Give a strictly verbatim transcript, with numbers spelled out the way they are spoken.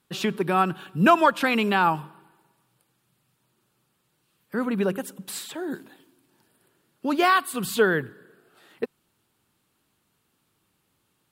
shoot the gun. No more training now. Everybody would be like, that's absurd. Well, yeah, it's absurd.